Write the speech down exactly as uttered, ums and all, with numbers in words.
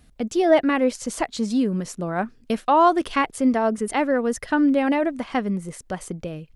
A deal that matters to such as you, Miss Laura, if all the cats and dogs as ever was come down out of the heavens this blessed day.